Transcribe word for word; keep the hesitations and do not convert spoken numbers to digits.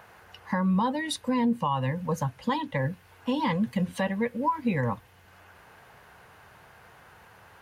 Her mother's grandfather was a planter and Confederate war hero.